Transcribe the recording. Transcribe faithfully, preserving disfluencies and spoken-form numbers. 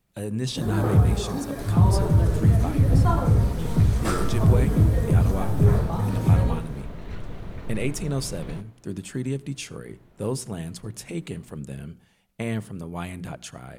Anishinaabe nations of the Council of Three Fires, the Ojibwe, the Ottawa, and the Potawatomi. In eighteen oh seven, through the Treaty of Detroit, those lands were taken from them and from the Wyandot tribe.